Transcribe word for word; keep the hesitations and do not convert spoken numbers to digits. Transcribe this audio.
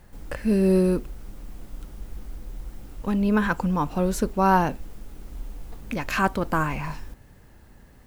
คือวันนี้มาหาคุณหมอเพราะรู้สึกว่าอยากฆ่าตัวตายค่ะ